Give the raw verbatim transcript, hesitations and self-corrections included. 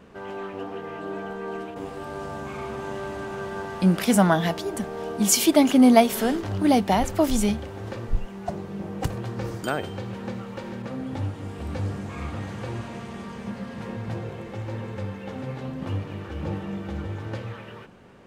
Une prise en main rapide, il suffit d'incliner l'iPhone ou l'iPad pour viser. Nice.